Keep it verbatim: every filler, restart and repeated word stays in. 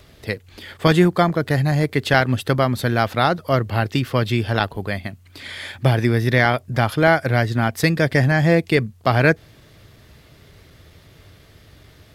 थे। फौजी हुकाम का कहना है कि चार मुश्तबा मुसल्लह अफराद और भारतीय फौजी हलाक हो गए हैं। भारतीय वज़ीर दाखिला राजनाथ सिंह का कहना है कि भारत